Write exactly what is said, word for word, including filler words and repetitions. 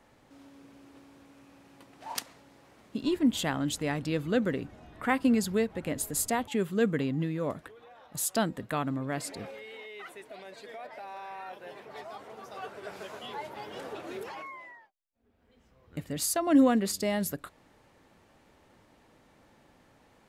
He even challenged the idea of liberty, cracking his whip against the Statue of Liberty in New York, a stunt that got him arrested. If there's someone who understands the